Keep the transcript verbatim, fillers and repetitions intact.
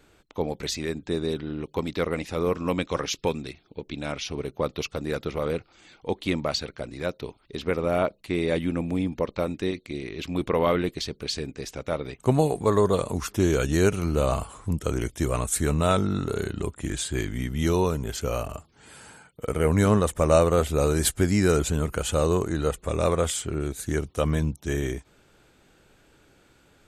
como presidente del comité organizador no me corresponde opinar sobre cuántos candidatos va a haber o quién va a ser candidato. Es verdad que hay uno muy importante que es muy probable que se presente esta tarde. ¿Cómo valora usted ayer la Junta Directiva Nacional, eh, lo que se vivió en esa reunión, las palabras, la despedida del señor Casado y las palabras eh, ciertamente